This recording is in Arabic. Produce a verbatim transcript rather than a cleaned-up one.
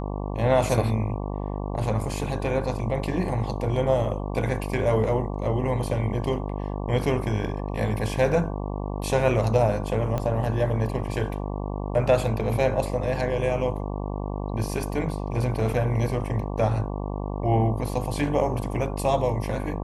يعني انا عشان صح. عشان اخش الحته اللي هي بتاعت البنك دي، هم حاطين لنا تراكات كتير قوي. اول اولهم مثلا نتورك. ونتورك يعني كشهاده تشغل لوحدها، تشغل مثلا واحد يعمل نتورك شركه. فانت عشان تبقى فاهم اصلا اي حاجه ليها علاقه بالسيستمز لازم تبقى فاهم النتوركينج بتاعها، وتفاصيل بقى وبروتوكولات صعبه ومش عارف ايه.